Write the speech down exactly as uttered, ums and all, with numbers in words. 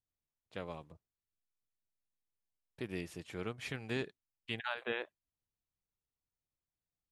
cevabı. Pideyi seçiyorum. Şimdi finalde